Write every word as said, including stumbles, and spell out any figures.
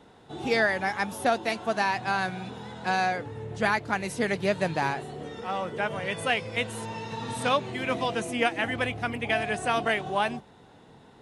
here, and I, I'm so thankful that um, uh, DragCon is here to give them that. Oh, definitely. It's like, it's so beautiful to see everybody coming together to celebrate one